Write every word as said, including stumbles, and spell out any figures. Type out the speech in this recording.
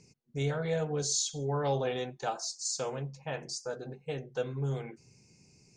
The area was swirling in dust so intense that it hid the moon.